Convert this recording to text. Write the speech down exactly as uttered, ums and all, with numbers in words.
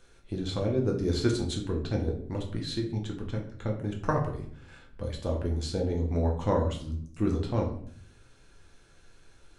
He decided that the assistant superintendent must be seeking to protect the company's property by stopping the sending of more cars through the tunnel.